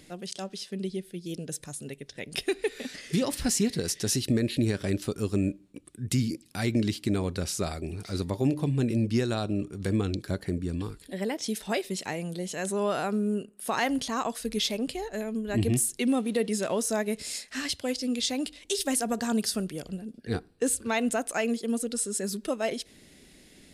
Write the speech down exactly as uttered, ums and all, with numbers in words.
Aber ich glaube, ich finde hier für jeden das passende Getränk. Wie oft passiert es, dass sich Menschen hier rein verirren, die eigentlich genau das sagen? Also warum kommt man in einen Bierladen, wenn man gar kein Bier mag? Relativ häufig eigentlich. Also ähm, vor allem klar auch für Geschenke. Ähm, da mhm. gibt es immer wieder diese Aussage, ah, ich bräuchte ein Geschenk, ich weiß aber gar nichts von Bier. Und dann ja. ist mein Satz eigentlich immer so, das ist ja super, weil ich